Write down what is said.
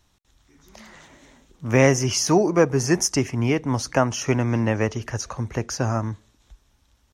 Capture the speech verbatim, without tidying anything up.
Wer sich so über Besitz definiert, muss ganz schöne Minderwertigkeitskomplexe haben.